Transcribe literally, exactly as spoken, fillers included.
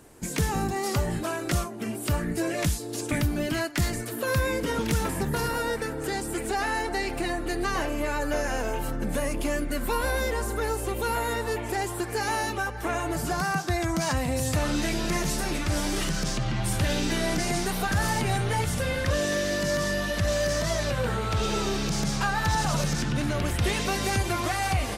Divide us, we'll survive the test of time. I promise I'll be right here, standing next to you, standing in the fire next to you. Oh, you know it's deeper than the rain.